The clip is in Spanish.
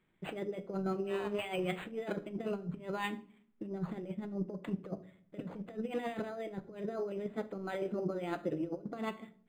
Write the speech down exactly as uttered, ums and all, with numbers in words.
hacia la economía y así de repente nos llevan y nos alejan un poquito, pero si estás bien agarrado de la cuerda vuelves a tomar el rumbo de, ah, pero yo voy para acá.